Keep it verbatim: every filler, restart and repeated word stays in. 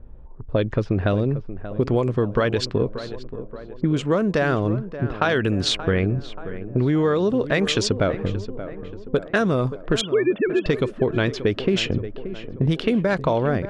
replied Cousin Helen, with one of her brightest looks. "He was run down and tired in the spring, and we were a little anxious about him. But Emma persuaded him to take a fortnight's vacation, and he came back all right."